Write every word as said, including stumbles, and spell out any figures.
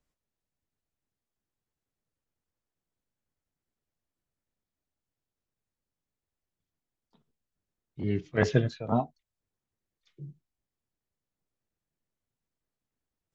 Y fue seleccionado.